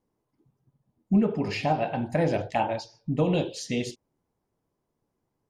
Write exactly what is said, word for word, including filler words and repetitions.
Una porxada amb tres arcades dóna accés